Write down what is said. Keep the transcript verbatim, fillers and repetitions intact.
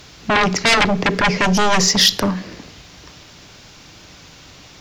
Нейтрально ты приходи, если что.